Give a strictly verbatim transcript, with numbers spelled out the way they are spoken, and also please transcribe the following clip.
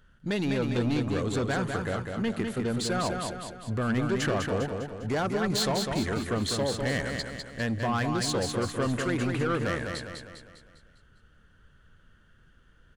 Many of the Negroes of Africa make it for themselves, burning the charcoal, gathering saltpeter from salt pans, and buying the sulfur from trading caravans.